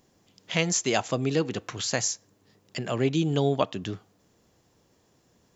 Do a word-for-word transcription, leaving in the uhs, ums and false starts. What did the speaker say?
Hence they are familiar with the process and already know what to do.